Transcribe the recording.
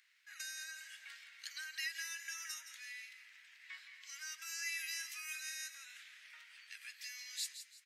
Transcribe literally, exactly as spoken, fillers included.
Everything was